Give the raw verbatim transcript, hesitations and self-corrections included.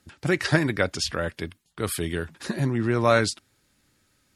But I kind of got distracted. Go figure. And we realized